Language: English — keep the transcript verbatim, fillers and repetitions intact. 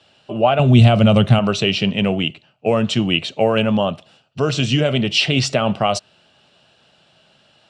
Why don't we have another conversation in a week or in two weeks or in a month versus you having to chase down prospects?